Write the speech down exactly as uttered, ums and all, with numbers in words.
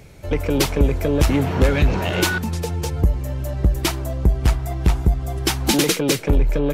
Lick a lick a lick a lick, you've ruined me. Lick a lick a lick a lick.